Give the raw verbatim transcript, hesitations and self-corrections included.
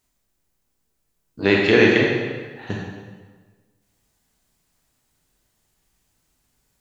¿De qué? ¿De qué?